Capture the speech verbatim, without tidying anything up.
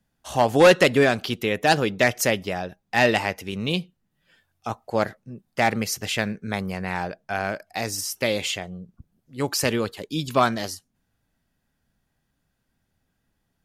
ha volt egy olyan kitétel, hogy dec eggyel el lehet vinni, akkor természetesen menjen el. Ez teljesen jogszerű, hogyha így van, ez